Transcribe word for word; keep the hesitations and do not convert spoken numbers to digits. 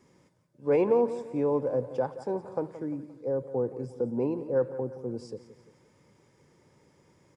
Reynolds Field at Jackson County Airport is the main airport for the city.